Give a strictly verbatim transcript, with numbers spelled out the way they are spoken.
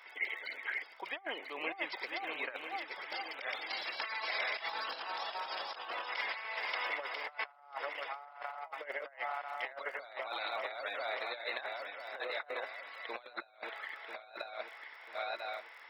Ku biya mu domin jin cikakken hira. Wala